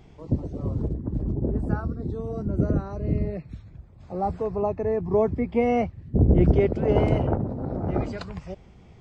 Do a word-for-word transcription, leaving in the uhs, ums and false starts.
बहुत मजा हो रहा है। ये सामने जो नज़र आ रहे हैं, अल्लाह आपको भला करे, ब्रॉड पिक है, ये के टू है, ये भी